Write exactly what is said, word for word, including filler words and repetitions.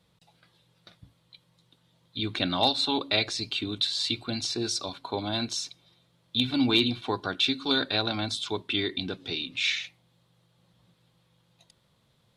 You can also execute sequences of commands, even waiting for particular elements to appear in the page.